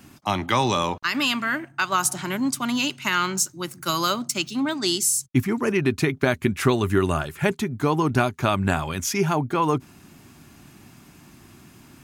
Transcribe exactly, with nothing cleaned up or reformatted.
on Golo. I'm Amber. I've lost one hundred twenty-eight pounds with Golo Taking Release. If you're ready to take back control of your life, head to Golo dot com now and see how Golo